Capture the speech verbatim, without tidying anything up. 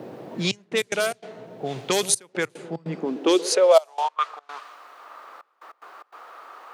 íntegra, com todo o seu perfume, com todo o seu aroma, com